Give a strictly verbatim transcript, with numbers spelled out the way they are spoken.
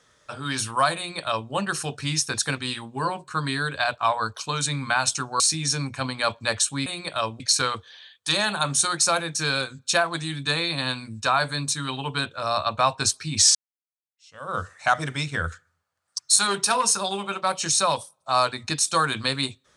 who is writing a wonderful piece that's going to be world premiered at our closing masterwork season coming up next week. A week. So, Dan, I'm so excited to chat with you today and dive into a little bit uh, about this piece. Sure. Happy to be here. So tell us a little bit about yourself uh, to get started. Maybe